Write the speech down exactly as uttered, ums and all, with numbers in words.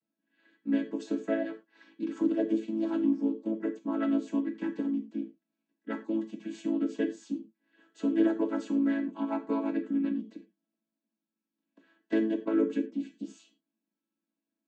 Mais pour ce faire, il faudrait définir à nouveau complètement la notion de quaternité, la constitution de celle-ci, son élaboration même en rapport avec l'humanité. Tel n'est pas l'objectif ici.